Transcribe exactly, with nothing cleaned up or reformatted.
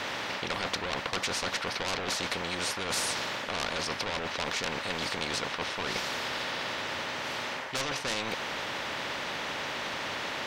You don't have to go out and purchase extra throttles. You can use this uh, as a throttle function, and you can use it for free. Another thing